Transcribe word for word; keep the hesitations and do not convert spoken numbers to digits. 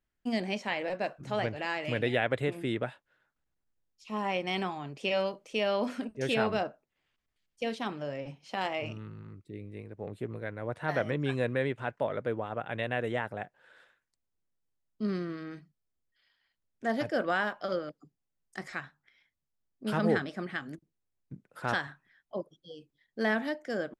เงินให้ใช้ไว้แบบเท่าไหร่เหมือนก็ได้อะไรอย่างเงี้ยเหมือนได้ย้ายประเทอืมศฟรีปะใช่แน่นอนเที่ยวเที่ยว เที่ยว เที่ยวฉ่แบบเที่ยวฉ่ำเลยใช่ำอืมจริงจริงแต่ผมคิดเหมือนกันนะว่าถ้าใช่แบบไม่มีค่ะเงินไม่มีพาสปอร์ตแล้วไปวาร์ปอะอันเนี้ยน่าจะยากแหละอืมแล้วถ้าเกิดว่าเอออะค่ะมีคำถามครับผมมีคำถามครับ ค่ะโอเคแล้วถ้าเกิด